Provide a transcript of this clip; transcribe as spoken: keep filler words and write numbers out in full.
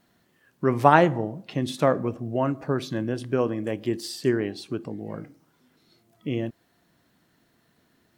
Revival can start with one person in this building that gets serious with the Lord. And